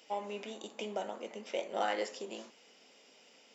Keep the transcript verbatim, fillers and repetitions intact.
or maybe eating but not getting fat no lah just kidding